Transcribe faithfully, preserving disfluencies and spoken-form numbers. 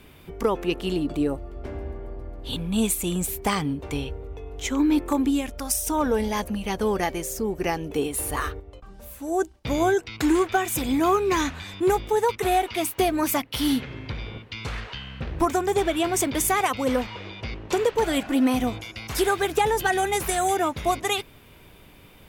propio equilibrio. En ese instante, yo me convierto solo en la admiradora de su grandeza. Fútbol Club Barcelona. No puedo creer que estemos aquí. ¿Por dónde deberíamos empezar, abuelo? ¿Dónde puedo ir primero? Quiero ver ya los balones de oro. ¿Podré...?